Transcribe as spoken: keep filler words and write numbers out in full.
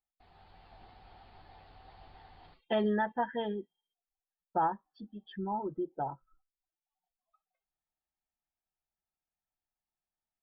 Elle n'apparaît pas typiquement au départ.